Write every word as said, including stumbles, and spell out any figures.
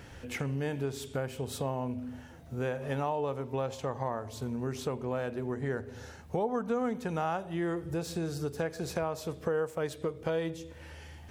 A tremendous special song that, and all of it blessed our hearts, and we're so glad that we're here. What we're doing tonight, you're, this is the Texas House of Prayer Facebook page.